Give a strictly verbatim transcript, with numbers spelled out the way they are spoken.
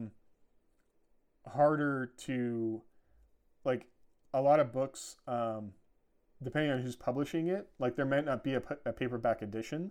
harder to, like, a lot of books, um, depending on who's publishing it, like there might not be a, a paperback edition.